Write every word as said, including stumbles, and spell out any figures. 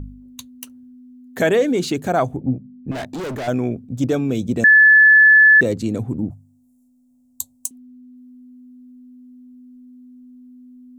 Kare mai shekara huɗu na iya gano gidan mai gidan gidaje na huɗu.